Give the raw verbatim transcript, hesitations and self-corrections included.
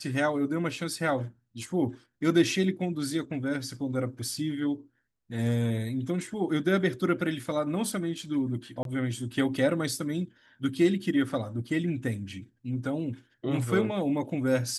real, eu dei uma chance real. Tipo, eu deixei ele conduzir a conversa quando era possível. É, então, tipo, eu dei abertura para ele falar não somente do, do que, obviamente, do que eu quero, mas também do que ele queria falar, do que ele entende. Então, não foi Uhum. uma, uma conversa